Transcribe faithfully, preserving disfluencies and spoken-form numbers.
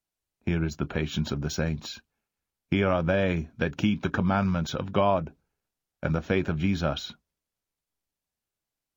Here is the patience of the saints. Here are they that keep the commandments of God, and the faith of Jesus.